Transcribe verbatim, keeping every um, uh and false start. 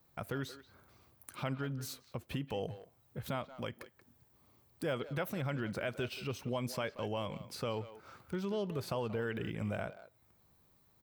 Yeah, there's hundreds of people, if not like, yeah, definitely hundreds at this just one site alone. So there's a little bit of solidarity in that.